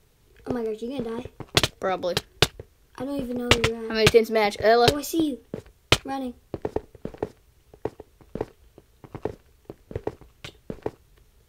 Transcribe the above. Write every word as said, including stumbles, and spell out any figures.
Oh my gosh, you gonna die? Probably. I don't even know where you're at. How many tense match? Ella. Oh, I see you. I'm running.